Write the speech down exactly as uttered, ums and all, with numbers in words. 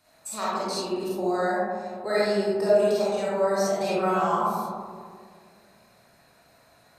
It's happened to you before, where you go to catch your horse and they run off.